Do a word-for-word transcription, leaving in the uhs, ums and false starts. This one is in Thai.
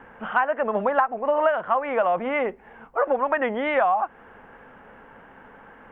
สุดท้ายแล้วเกิดผมไม่รักผมก็ต้องเลิกกับเขาอีกเหรอพี่แล้วผมต้องเป็นอย่างนี้เหรอ